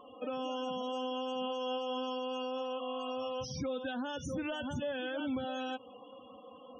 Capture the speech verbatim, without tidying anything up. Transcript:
شده حسرت من